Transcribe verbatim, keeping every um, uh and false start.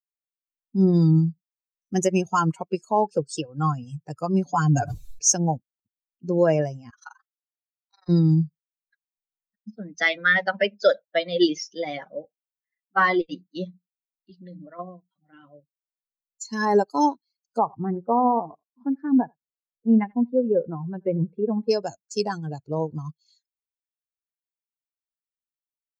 อืมมันจะมีความ tropical เขียวๆหน่อยแต่ก็มีความแบบสงบด้วยอะไรเงี้ยค่ะอืมสนใจมากต้องไปจดไปในลิสต์แล้วบาหลีอีกหนึ่งรอบของเราใช่แล้วก็เกาะมันก็ค่อนข้างแบบมีนักท่องเที่ยวเยอะเนาะมันเป็นที่ท่องเที่ยวแบบที่ดังระดับโลกเนาะ